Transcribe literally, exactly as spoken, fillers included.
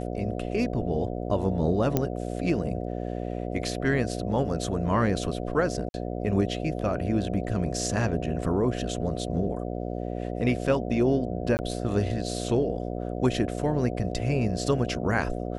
incapable of a malevolent feeling, experienced moments when Marius was present in which he thought he was becoming savage and ferocious once more, and he felt the old depths of his soul, which had formerly contained so much wrath,